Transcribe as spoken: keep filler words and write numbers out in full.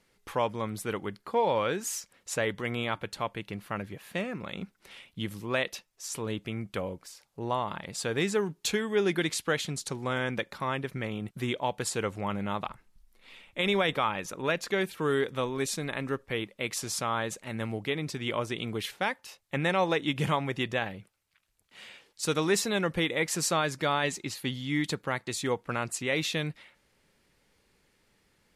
problems that it would cause, say bringing up a topic in front of your family, you've let sleeping dogs lie. So these are two really good expressions to learn that kind of mean the opposite of one another. Anyway, guys, let's go through the listen and repeat exercise, and then we'll get into the Aussie English fact, and then I'll let you get on with your day. So the listen and repeat exercise, guys, is for you to practice your pronunciation.